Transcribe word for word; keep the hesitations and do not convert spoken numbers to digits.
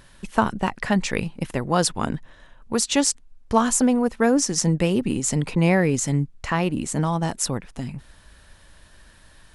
He thought that country, if there was one, was just blossoming with roses and babies and canaries and tidies and all that sort of thing.